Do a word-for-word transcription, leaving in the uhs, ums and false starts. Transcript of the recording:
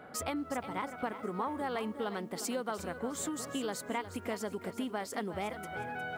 Hem preparat per promoure la implementació dels recursos i les pràctiques educatives en obert